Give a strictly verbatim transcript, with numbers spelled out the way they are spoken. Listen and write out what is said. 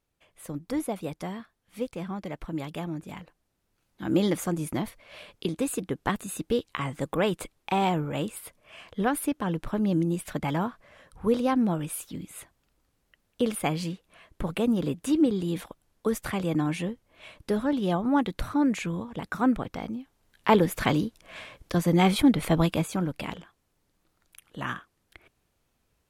sont deux aviateurs vétérans de la Première Guerre mondiale. En mille neuf cent dix-neuf, ils décident de participer à The Great Air Race, lancé par le Premier ministre d'alors, William Morris Hughes. Il s'agit, pour gagner les dix mille livres australiennes en jeu, de relier en moins de trente jours la Grande-Bretagne à l'Australie dans un avion de fabrication locale. Là,